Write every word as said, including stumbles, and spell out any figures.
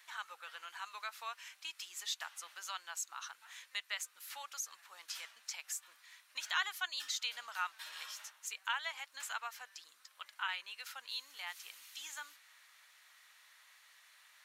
Hamburgerinnen und Hamburger vor, die diese Stadt so besonders machen. Mit besten Fotos und pointierten Texten. Nicht alle von ihnen stehen im Rampenlicht. Sie alle hätten es aber verdient. Und einige von ihnen lernt ihr in diesem